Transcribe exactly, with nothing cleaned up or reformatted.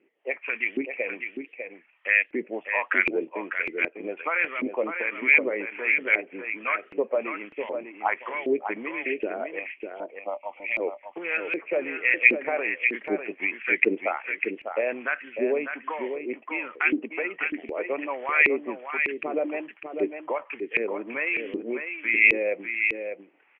Actually, we can, we can, uh, people's organs and things like that. And as far as I'm concerned, whoever is saying that is not properly informed, I go with the Minister of Health, who has actually encouraged people to be circumcised. And that is the way to go. It is undebatable. I don't know why it is put in Parliament. It's got to be said. It may, it may be, um,